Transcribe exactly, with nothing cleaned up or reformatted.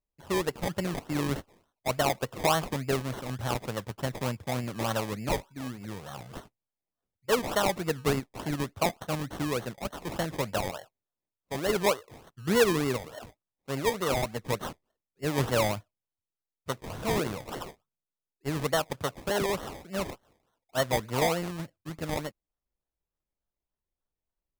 So the company's fears about the class and business impact of a potential employment matter would not be realized. They shouted and treated Top twenty-two as an existential dollar. So they were really ill there. They knew they are because it was a precarious. It was about the precariousness of a growing economic